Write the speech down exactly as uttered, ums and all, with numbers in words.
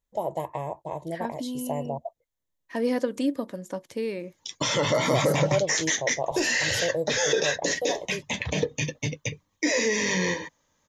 about that app, but I've never have actually you, signed up. Have you heard of Depop and stuff too? Yes, I've heard of Depop, but oh, I'm so over Depop. I feel like